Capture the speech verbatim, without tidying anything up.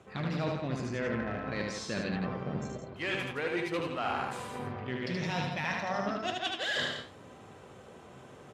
How many health points is there in that? I have seven health points. Get ready to laugh. You're gonna have back armor?